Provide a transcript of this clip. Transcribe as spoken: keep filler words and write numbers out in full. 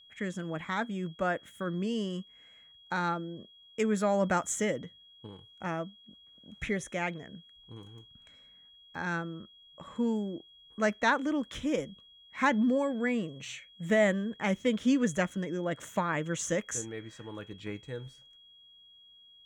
characters and what have you. But for me, um, it was all about Sid, mm. uh, Pierce Gagnon, mm-hmm. um, who, like, that little kid had more range than, I think he was definitely like five or six. And maybe someone like a J. Timms.